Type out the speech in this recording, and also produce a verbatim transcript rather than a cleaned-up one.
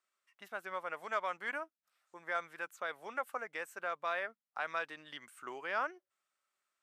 Diesmal sind wir auf einer wunderbaren Bühne und wir haben wieder zwei wundervolle Gäste dabei. Einmal den lieben Florian.